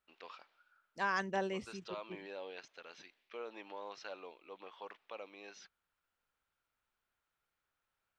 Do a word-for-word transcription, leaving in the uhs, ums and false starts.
antoja. Ándale, Entonces sí. toda mi vida voy a estar así. Pero ni modo, o sea, lo, lo mejor para mí es